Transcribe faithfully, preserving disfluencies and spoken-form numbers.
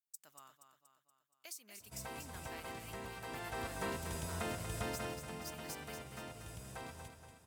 Esimerkiksi rinnanpäinen rinnanpäinen sillä sitten